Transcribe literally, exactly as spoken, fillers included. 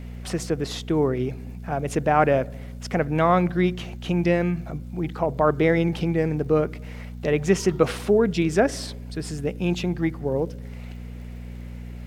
of the story. Um, it's about a it's kind of non-Greek kingdom, um, we'd call barbarian kingdom in the book, that existed before Jesus. So this is the ancient Greek world.